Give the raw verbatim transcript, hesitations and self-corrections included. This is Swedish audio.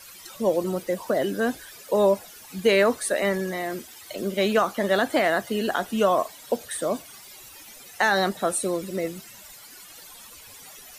hård mot dig själv. Och det är också en, en grej jag kan relatera till, att jag också är en person som är